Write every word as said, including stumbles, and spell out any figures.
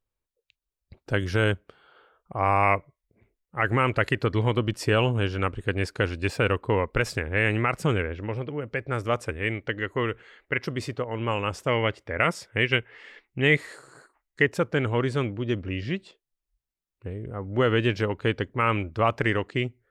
Takže a ak mám takýto dlhodobý cieľ, hej, že napríklad dneska, že desať rokov a presne, hej, ani Marcel nevie, že možno to bude pätnásť dvadsať, hej, no tak ako, prečo by si to on mal nastavovať teraz, hej, že nech, keď sa ten horizont bude blížiť, hej, a bude vedieť, že OK, tak mám dva tri roky